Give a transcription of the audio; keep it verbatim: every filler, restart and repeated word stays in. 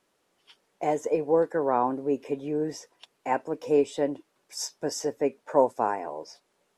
As a workaround, we could use application-specific profiles.